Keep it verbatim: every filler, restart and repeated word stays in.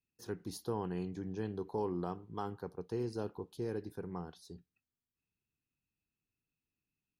Destra il pistone e ingiungendo colla manca protesa al cocchiere di fermarsi.